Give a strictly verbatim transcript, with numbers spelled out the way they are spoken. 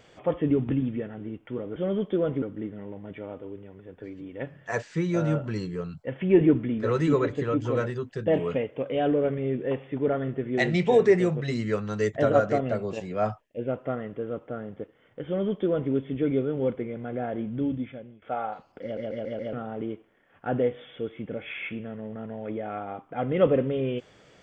forse di Oblivion addirittura, perché sono tutti quanti Oblivion, non l'ho mai giocato, quindi non mi sento di dire. È figlio uh, di Oblivion. È figlio di Oblivion. Te lo dico sì, perché l'ho giocati tutti e due. Perfetto, e allora mi, è sicuramente figlio. È nipote di Oblivion, detta, detta così, va? Esattamente, esattamente. E sono tutti quanti questi giochi open world che magari dodici anni fa erano, adesso si trascinano una noia, almeno per me